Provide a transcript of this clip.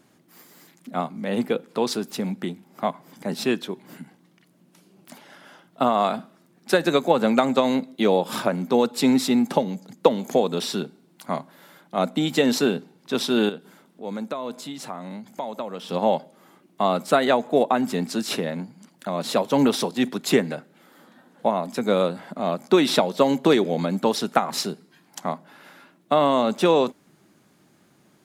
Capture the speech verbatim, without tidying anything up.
啊，每一个都是精兵。好，感谢主。啊，在这个过程当中有很多惊心痛动魄的事。啊啊，第一件事就是我们到机场报到的时候，啊，在要过安检之前，啊，小钟的手机不见了。哇，这个啊，对小钟对我们都是大事。啊，呃，就。